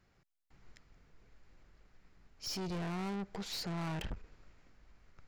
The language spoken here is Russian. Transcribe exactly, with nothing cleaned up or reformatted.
сериал гусар